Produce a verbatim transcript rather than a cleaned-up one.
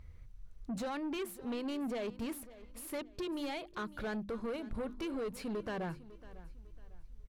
Jaundice, meningitis, সেপ্টিমিয়ায় আক্রান্ত হয়ে ভর্তি হয়েছিল তারা।